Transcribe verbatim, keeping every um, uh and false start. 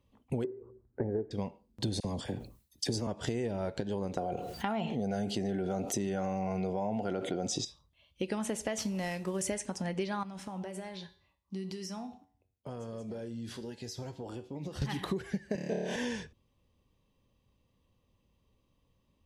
Oui, exactement. Deux ans après. Deux ans après, à quatre jours d'intervalle. Ah ouais. Il y en a un qui est né le vingt et un novembre et l'autre le vingt-six. Et comment ça se passe une grossesse quand on a déjà un enfant en bas âge de deux ans? euh, bah, Il faudrait qu'elle soit là pour répondre, du coup.